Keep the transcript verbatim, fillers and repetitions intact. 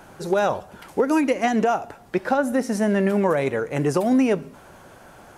as well. We're going to end up, because this is in the numerator and is only a